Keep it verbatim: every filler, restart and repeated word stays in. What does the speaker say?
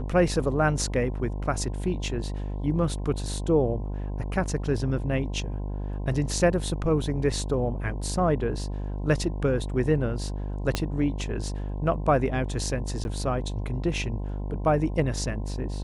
In place of a landscape with placid features, you must put a storm, a cataclysm of nature, and instead of supposing this storm outside us, let it burst within us, let it reach us, not by the outer senses of sight and condition, but by the inner senses.